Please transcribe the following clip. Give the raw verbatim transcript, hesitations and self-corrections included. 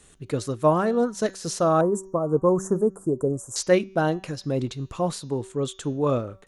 because the violence exercised by the Bolsheviki against the state bank has made it impossible for us to work.